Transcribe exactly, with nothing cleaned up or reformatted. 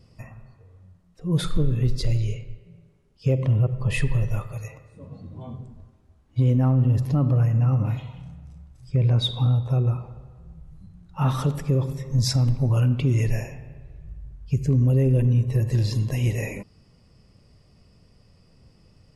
तो उसको भी चाहिए कि अपने रब का शुक्र अदा करे। ये इनाम जो इतना बड़ा इनाम है कि अल्लाह सुब्हानहू तआला आखिरत के वक्त इंसान को गारंटी दे रहा है कि तू मरेगा नहीं, तेरा दिल जिंदा ही रहेगा।